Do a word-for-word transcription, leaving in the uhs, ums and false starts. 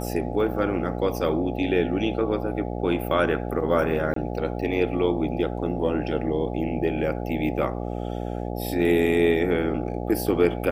se vuoi fare una cosa utile, l'unica cosa che puoi fare è provare a intrattenerlo, quindi a coinvolgerlo in delle attività. Se, eh, questo per